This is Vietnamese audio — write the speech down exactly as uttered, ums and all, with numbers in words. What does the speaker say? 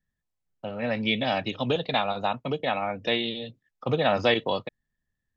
Ừ, nên là nhìn á thì không biết cái nào là rắn, không biết cái nào là dây, không biết cái nào là dây của